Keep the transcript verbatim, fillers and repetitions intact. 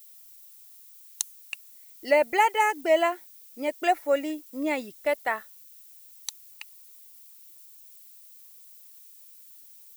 Le Bladagbe la, nye kple foli miayi keta.